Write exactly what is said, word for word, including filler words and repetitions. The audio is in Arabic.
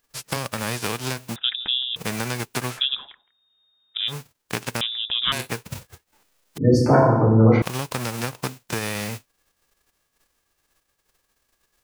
اه انا عايز اقول لك ان انا جبت له كده والله كنا بناخد